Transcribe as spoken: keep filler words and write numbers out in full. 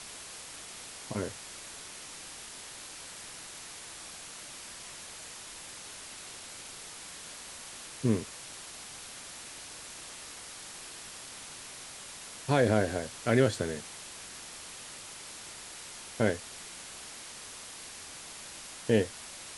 はい。うん。はいはいはい。ありましたね。はい。ええ。